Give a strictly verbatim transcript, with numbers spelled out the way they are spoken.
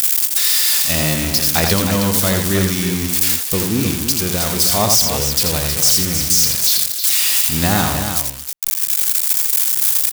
And I don't know if I really believed that that was possible until I experienced it. Now,